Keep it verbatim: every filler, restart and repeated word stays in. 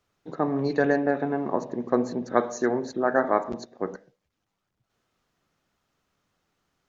Dazu kamen Niederländerinnen aus dem Konzentrationslager Ravensbrück.